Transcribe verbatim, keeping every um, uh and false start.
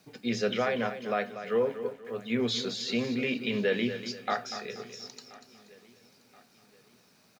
It is a dry nut-like drop produced singly in the leaf axils.